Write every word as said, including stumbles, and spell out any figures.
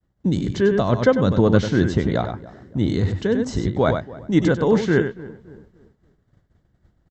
你知道这么多的事情呀，你真奇怪，你这都是……